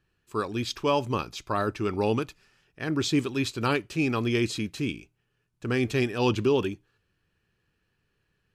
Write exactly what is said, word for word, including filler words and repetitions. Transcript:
for at least twelve months prior to enrollment and receive at least a nineteen on the A C T. To maintain eligibility,